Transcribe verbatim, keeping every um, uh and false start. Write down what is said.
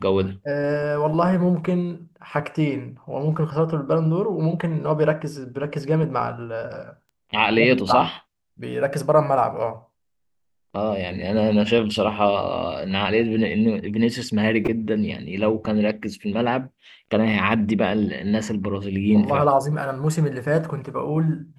الجو ده؟ أه والله ممكن حاجتين، هو ممكن خسارته بالبالون دور، وممكن ان هو بيركز بيركز جامد مع ال مع عقليته الملعب. صح. بيركز بره الملعب اه. اه يعني انا انا شايف بصراحه ان عقليه فين- ان فينيسيوس مهاري جدا، يعني لو كان ركز في الملعب كان هيعدي بقى ال- الناس البرازيليين والله فعلا. العظيم انا الموسم اللي فات كنت بقول